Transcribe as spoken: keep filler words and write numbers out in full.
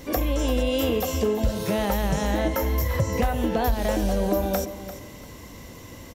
Ritunggat gambaran wong